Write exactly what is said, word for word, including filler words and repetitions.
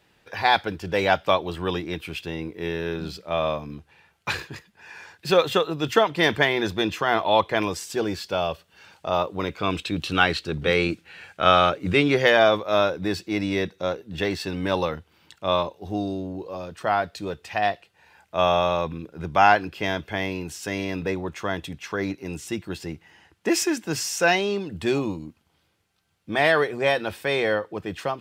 happened today I thought was really interesting is um, so so the Trump campaign has been trying all kind of silly stuff uh, when it comes to tonight's debate. Uh, then you have uh, this idiot uh, Jason Miller uh, who uh, tried to attack um, the Biden campaign, saying they were trying to trade in secrecy. This is the same dude married who had an affair with a Trump